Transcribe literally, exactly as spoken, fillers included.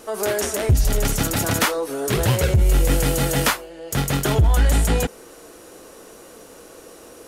Conversation sometimes overrated.